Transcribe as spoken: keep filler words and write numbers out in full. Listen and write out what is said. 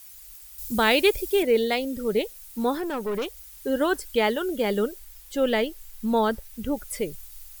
বাইরে থেকে রেললাইন ধরে মহানগরে রোজ গ্যালন গ্যালন চোলাই মদ ঢুকছে।